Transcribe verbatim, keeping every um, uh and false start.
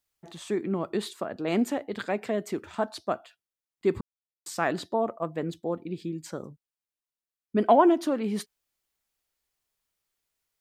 Sø nordøst for Atlanta et rekreativt hotspot. Det er på sejlsport og vandsport i det hele taget. Men overnaturlige historier